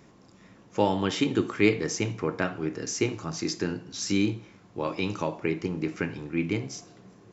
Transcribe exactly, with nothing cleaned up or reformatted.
for a machine to create the same product with the same consistency while incorporating different ingredients